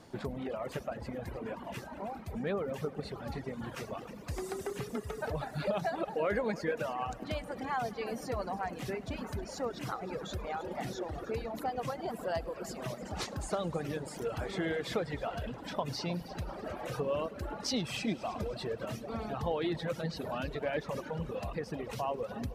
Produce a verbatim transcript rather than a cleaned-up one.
中意了，而且版型也特别好。哦，没有人会不喜欢这件衣服吧？我, 我是这么觉得啊。这一次看了这个秀的话，你对这次秀场有什么样的感受呢？可以用三个关键词来给我们形容一下。三个关键词还是设计感、创新和继续吧，我觉得。嗯。然后我一直很喜欢这个 Astro 的风格，黑丝里花纹，